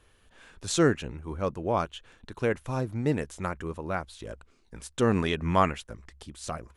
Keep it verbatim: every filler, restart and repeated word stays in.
The surgeon, who held the watch, declared five minutes not to have elapsed yet, and sternly admonished them to keep silent.